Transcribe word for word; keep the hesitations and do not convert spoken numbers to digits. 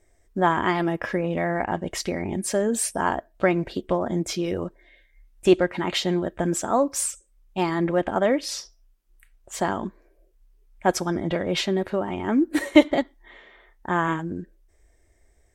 that I am a creator of experiences that bring people into deeper connection with themselves and with others. So that's one iteration of who I am. um,